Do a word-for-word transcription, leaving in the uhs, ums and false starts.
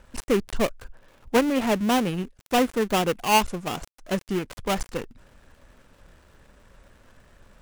say took. When we had money, Cypher got it off of us, as he expressed it.